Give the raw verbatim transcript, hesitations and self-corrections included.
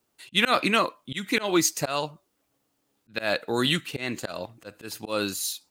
You know, you know, you can always tell that, or you can tell that this was